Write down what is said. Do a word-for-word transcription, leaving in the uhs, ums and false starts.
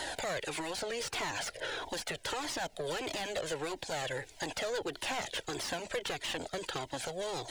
Part of Rosalie's task was to toss up one end of the rope ladder until it would catch on some projection on top of the wall.